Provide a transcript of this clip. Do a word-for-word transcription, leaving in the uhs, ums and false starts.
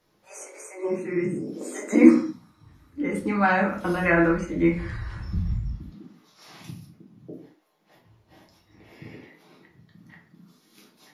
Сиди. Я снимаю, она рядом сидит.